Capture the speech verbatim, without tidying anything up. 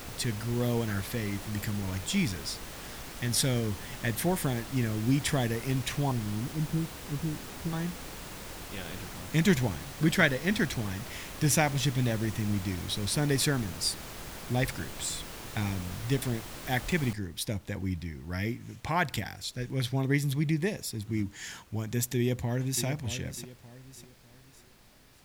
to grow in our faith and become more like Jesus. And so at Forefront, you know, we try to entwine, intertwine, yeah, intertwine. intertwine. We try to intertwine discipleship into everything we do. So Sunday sermons, life groups, um, different activity group stuff that we do, right? Podcast. That was one of the reasons we do this, is we want this to be a part of discipleship.